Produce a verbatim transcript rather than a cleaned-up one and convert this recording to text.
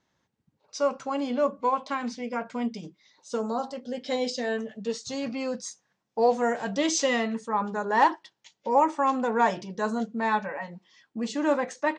So twenty, look, both times we got twenty. So multiplication distributes over addition from the left or from the right. It doesn't matter. And we should have expected